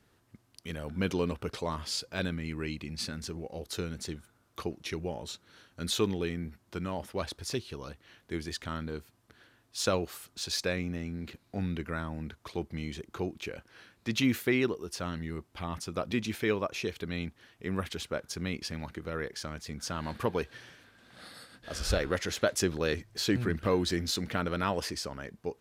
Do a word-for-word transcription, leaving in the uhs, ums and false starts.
you know, middle and upper class enemy reading sense of what alternative culture was. And suddenly in the Northwest particularly, there was this kind of self-sustaining underground club music culture. Did you feel at the time you were part of that? Did you feel that shift? I mean, in retrospect, to me, it seemed like a very exciting time. I'm probably, as I say, retrospectively superimposing some kind of analysis on it. But